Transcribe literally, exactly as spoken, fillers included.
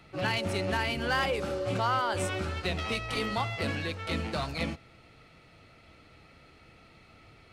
ninety-nine life, cause them pick him up, them lick him down, him